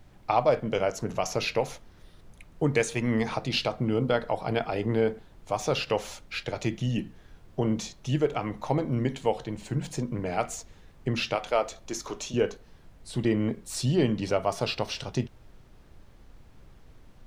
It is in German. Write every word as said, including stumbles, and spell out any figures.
arbeiten bereits mit Wasserstoff. Und deswegen hat die Stadt Nürnberg auch eine eigene Wasserstoffstrategie. Und die wird am kommenden Mittwoch, den fünfzehnten März, im Stadtrat diskutiert. Zu den Zielen dieser Wasserstoffstrategie